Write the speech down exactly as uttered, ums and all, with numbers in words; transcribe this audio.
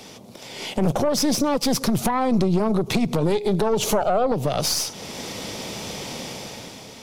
And of course, it's not just confined to younger people. It, it goes for all of us.